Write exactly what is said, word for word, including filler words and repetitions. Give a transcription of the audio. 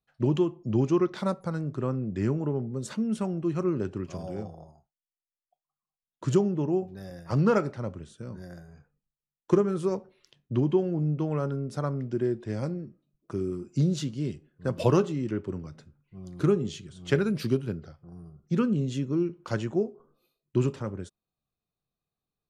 노도 노조를 탄압하는 그런 내용으로 보면 삼성도 혀를 내두를 정도예요. 어. 그 정도로 네. 악랄하게 탄압을 했어요. 네. 그러면서 노동운동을 하는 사람들에 대한 그 인식이 그냥 음. 버러지를 보는 것 같은 음. 그런 인식이었어요. 음. 쟤네들은 죽여도 된다. 음. 이런 인식을 가지고 노조 탄압을 했어요.